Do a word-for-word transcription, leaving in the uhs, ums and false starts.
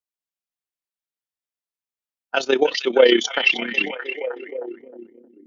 As they watched the waves crashing into each other,